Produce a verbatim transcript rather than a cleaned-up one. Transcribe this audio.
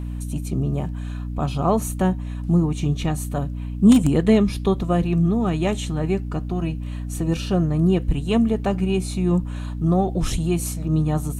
Простите меня, пожалуйста, мы очень часто не ведаем, что творим. Ну, а я человек, который совершенно не приемлет агрессию, но уж если меня зацепило,